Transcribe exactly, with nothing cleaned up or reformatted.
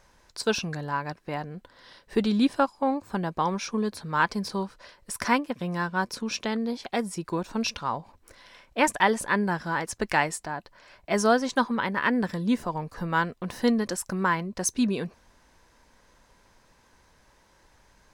zwischengelagert werden. Für die Lieferung von der Baumschule zum Martinshof ist kein geringerer zuständig als Sigurd von Strauch. Er ist alles andere als begeistert. Er soll sich noch um eine andere Lieferung kümmern und findet es gemein, dass Bibi und